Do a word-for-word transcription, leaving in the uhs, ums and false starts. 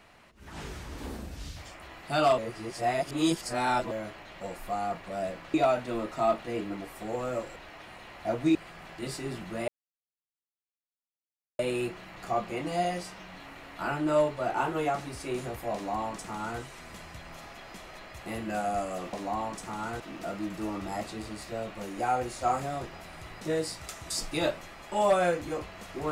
Hello, it's Zach Tyler oh five, but we are doing call update number four, and we this is Ray Carbenez. I don't know, but I know y'all been seeing him for a long time, and uh, a long time. I've been doing matches and stuff, but y'all already saw him. Just skip, or you.